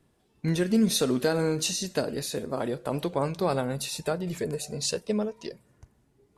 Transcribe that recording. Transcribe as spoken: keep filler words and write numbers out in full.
Un giardino in salute ha la necessità di essere vario tanto quanto ha la necessità di difendersi da insetti e malattie.